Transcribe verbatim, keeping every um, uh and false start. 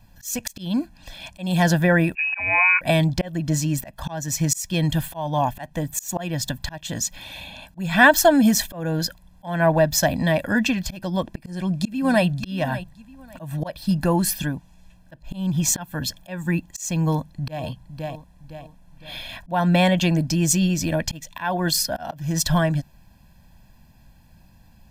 sixteen, and he has a very and deadly disease that causes his skin to fall off at the slightest of touches. We have some of his photos on our website, and I urge you to take a look because it'll give you an idea of what he goes through, the pain he suffers every single day, day, day. While managing the disease, you know, it takes hours of his time.